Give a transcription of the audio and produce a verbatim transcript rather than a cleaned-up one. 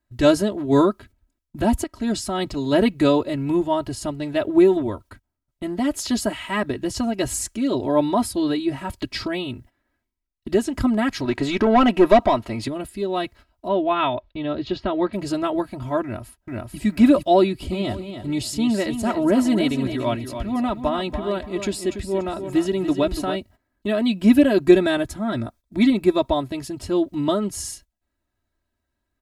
doesn't work, that's a clear sign to let it go and move on to something that will work. And that's just a habit. That's just like a skill or a muscle that you have to train. It doesn't come naturally because you don't want to give up on things. You want to feel like, oh, wow, you know, it's just not working because I'm not working hard enough. enough. If you give it all you can and you're seeing that it's not resonating with your audience, people are not buying, people are not interested, people are not visiting the website, you know, and you give it a good amount of time. We didn't give up on things until months,